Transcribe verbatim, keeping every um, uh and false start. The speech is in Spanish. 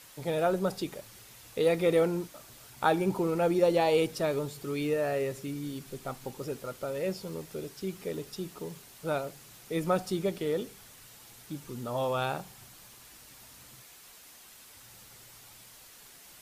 En general es más chica. Ella quería un, alguien con una vida ya hecha, construida y así, pues tampoco se trata de eso, ¿no? Tú eres chica, él es chico. O sea, es más chica que él y pues no va.